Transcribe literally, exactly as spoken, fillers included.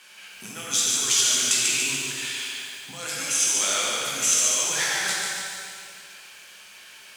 Notice the verse seventeen. But whosoever, whoso